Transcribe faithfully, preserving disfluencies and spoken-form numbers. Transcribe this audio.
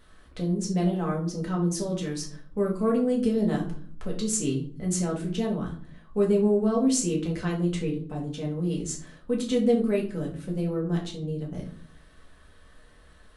Captains, men-at-arms, and common soldiers were accordingly given up, put to sea, and sailed for Genoa, where they were well received and kindly treated by the Genoese, which did them great good, for they were much in need of it.